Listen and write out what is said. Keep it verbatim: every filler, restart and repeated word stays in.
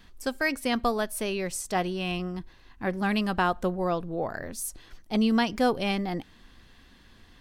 So for example, let's say you're studying or learning about the world wars, and you might go in and